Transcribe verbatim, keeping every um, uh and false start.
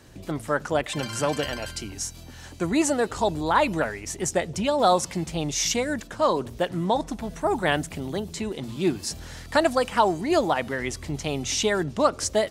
them for a collection of Zelda N F Ts. The reason they're called libraries is that D L Ls contain shared code that multiple programs can link to and use. Kind of like how real libraries contain shared books that